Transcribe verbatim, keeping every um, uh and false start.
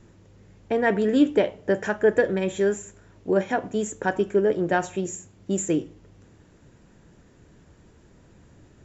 And I believe that the targeted measures will help these particular industries, he said.